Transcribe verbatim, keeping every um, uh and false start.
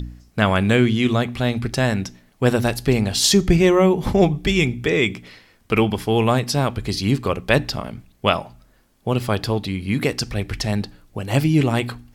Now I know you like playing pretend, whether that's being a superhero or being big, but all before lights out because you've got a bedtime. Well, what if I told you you get to play pretend whenever you like,